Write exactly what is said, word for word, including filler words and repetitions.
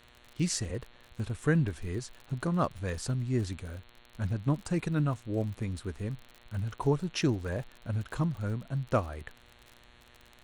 He said that a friend of his had gone up there some years ago and had not taken enough warm things with him and had caught a chill there and had come home and died.